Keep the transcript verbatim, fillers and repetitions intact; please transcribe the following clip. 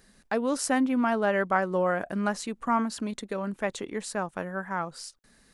I will send you my letter by Laura unless you promise me to go and fetch it yourself at her house.